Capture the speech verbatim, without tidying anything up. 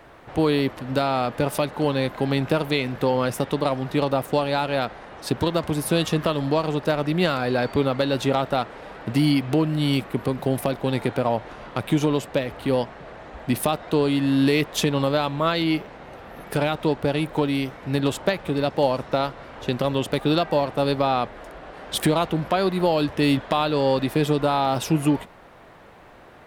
poi da, per Falcone come intervento, è stato bravo, un tiro da fuori area seppur da posizione centrale, un buon rasoterra di Mihaela e poi una bella girata di Bogni con Falcone che però ha chiuso lo specchio. Di fatto il Lecce non aveva mai creato pericoli nello specchio della porta, centrando lo specchio della porta, aveva sfiorato un paio di volte il palo difeso da Suzuki.